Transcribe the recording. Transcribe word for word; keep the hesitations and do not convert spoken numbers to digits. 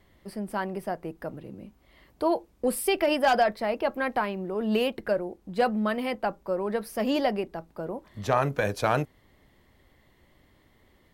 उस इंसान के साथ एक कमरे में, तो उससे कहीं ज़्यादा अच्छा है कि अपना टाइम लो, लेट करो, जब मन है तब करो, जब सही लगे तब करो। जान पहचान